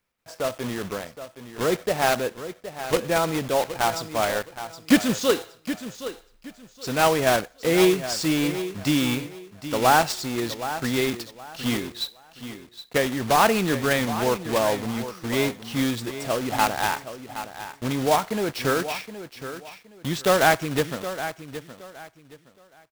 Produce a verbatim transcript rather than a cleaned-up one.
stuff into your brain. Break the habit. Put down the adult pacifier. Get some sleep. Get some sleep. So now we have A, C, D. The last C is create cues. Okay, your body and your brain work well when you create cues that tell you how to act. When you walk into a church, you start acting differently.